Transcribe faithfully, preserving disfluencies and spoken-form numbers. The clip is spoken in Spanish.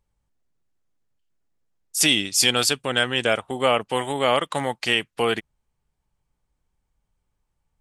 Sí, si uno se pone a mirar jugador por jugador, como que podría